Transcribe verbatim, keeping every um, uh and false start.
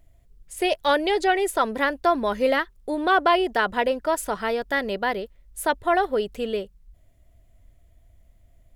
ସେ ଅନ୍ୟ ଜଣେ ସମ୍ଭ୍ରାନ୍ତ ମହିଳା ଉମାବାଈ ଦାଭାଡେଙ୍କ ସହାୟତା ନେବାରେ ସଫଳ ହୋଇଥିଲେ ।